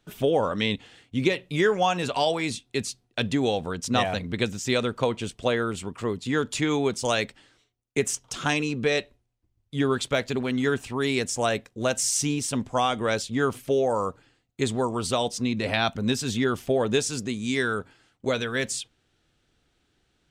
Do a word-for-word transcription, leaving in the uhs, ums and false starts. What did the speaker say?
four. I mean, you get year one is always it's a do-over. It's nothing yeah. because it's the other coaches, players, recruits. Year two, it's like it's tiny bit you're expected to win. Year three, it's like let's see some progress. Year four is where results need to happen. This is year four. This is the year, whether it's